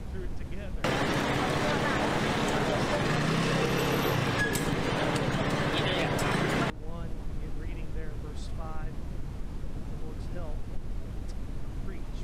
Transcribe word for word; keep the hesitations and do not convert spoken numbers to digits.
through it together. One in reading there, verse five. The Lord's help.